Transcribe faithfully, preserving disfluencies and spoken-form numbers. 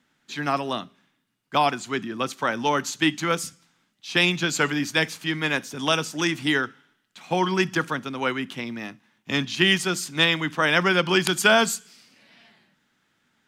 You're not alone. God is with you. Let's pray. Lord, speak to us. Change us over these next few minutes and let us leave here totally different than the way we came in. In Jesus' name we pray. And everybody that believes it says,